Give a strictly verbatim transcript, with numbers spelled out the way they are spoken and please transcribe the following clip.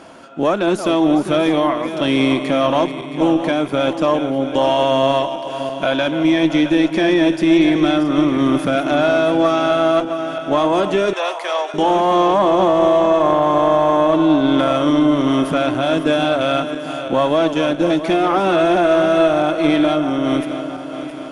ولسوف يعطيك ربك فترضى ألم يجدك يتيما فآوى ووجدك ضالا فهدى ووجدك عائلا